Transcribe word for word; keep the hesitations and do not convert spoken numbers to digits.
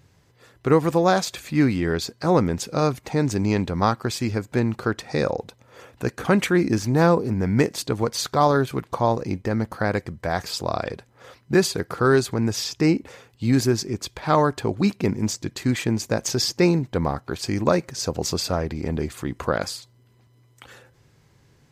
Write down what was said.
But over the last few years, elements of Tanzanian democracy have been curtailed. The country is now in the midst of what scholars would call a democratic backslide. This occurs when the state uses its power to weaken institutions that sustain democracy, like civil society and a free press.